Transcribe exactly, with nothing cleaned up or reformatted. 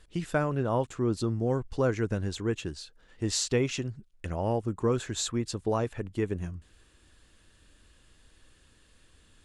He found in altruism more pleasure than his riches, his station, and all the grosser sweets of life had given him.